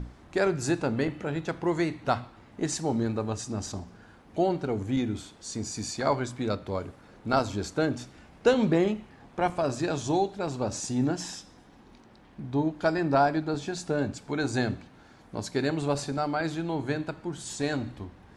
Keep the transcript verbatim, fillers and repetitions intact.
Quero dizer também para a gente aproveitar esse momento da vacinação contra o vírus sincicial respiratório nas gestantes, também para fazer as outras vacinas do calendário das gestantes. Por exemplo, nós queremos vacinar mais de noventa por cento